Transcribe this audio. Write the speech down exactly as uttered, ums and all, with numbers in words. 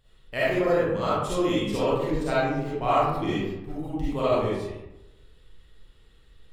একেবারে মাঝচরেই জল ঘেটে চারিদিকে পাড় তুলে পুকুরটি করা হয়েছে।